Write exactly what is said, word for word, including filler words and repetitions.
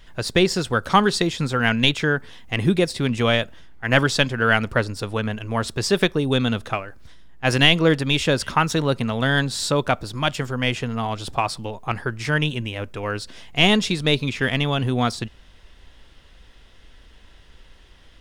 of spaces where conversations around nature and who gets to enjoy it are never centered around the presence of women, and more specifically, women of color. As an angler, Demisha is constantly looking to learn, soak up as much information and knowledge as possible on her journey in the outdoors, and she's making sure anyone who wants to